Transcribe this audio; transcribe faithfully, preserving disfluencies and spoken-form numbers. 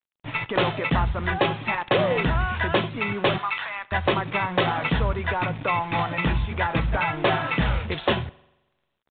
Que lo que pasa means what's happening. If you see me with my fam, that's my ganga. Shorty got a thong on and me, she got a tanga. If she